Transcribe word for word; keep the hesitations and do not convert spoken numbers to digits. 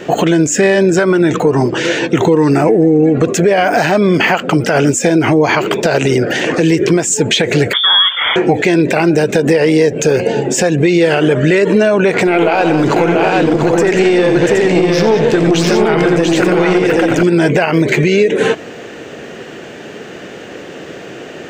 حقوق الانسان زمن الكورونا الكورونا وبالطبيعه اهم حق نتاع الانسان هو حق التعليم اللي تمس بشكل وكانت عندها تداعيات سلبيه على بلادنا ولكن على العالم الكل. وبالتالي وجود مجتمع مدني يقدم لنا دعم كبير.